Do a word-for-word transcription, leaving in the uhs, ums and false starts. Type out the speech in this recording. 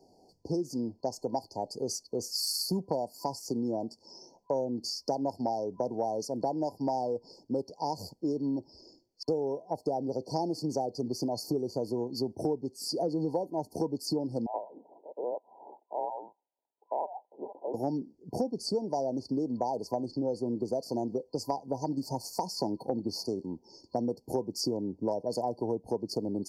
Pilsen das gemacht hat, ist, ist super faszinierend. Und dann nochmal Budweiser und dann nochmal mit, ach, eben so auf der amerikanischen Seite ein bisschen ausführlicher, so, so Prohibition, also wir wollten auf Prohibition hin. Warum? Prohibition war ja nicht nebenbei, das war nicht nur so ein Gesetz, sondern wir, das war, wir haben die Verfassung umgeschrieben, damit Prohibition läuft, also Alkoholprohibition in den